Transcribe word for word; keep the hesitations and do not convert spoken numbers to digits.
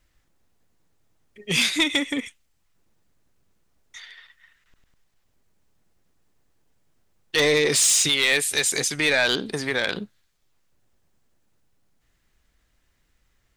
Eh, sí, es, es, es viral, es viral.